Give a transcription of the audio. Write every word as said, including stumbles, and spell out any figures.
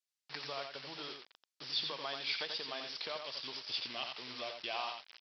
gesagt, da wurde sich über meine Schwäche meines Körpers lustig gemacht und gesagt, ja,